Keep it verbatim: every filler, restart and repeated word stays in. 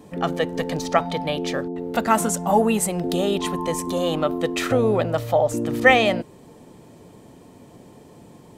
of the, the constructed nature. Picasso's always engaged with this game of the true and the false, the vrai and